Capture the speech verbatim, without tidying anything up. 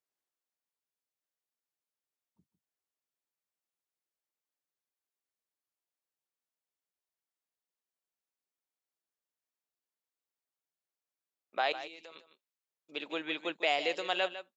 भाई ये तो बिल्कुल बिल्कुल, पहले तो मतलब